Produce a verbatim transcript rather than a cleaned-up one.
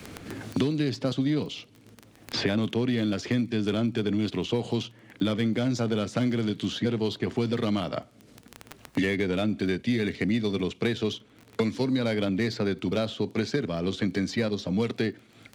¿Dónde está su Dios? Sea notoria en las gentes delante de nuestros ojos la venganza de la sangre de tus siervos que fue derramada. Llegue delante de ti el gemido de los presos, conforme a la grandeza de tu brazo, preserva a los sentenciados a muerte,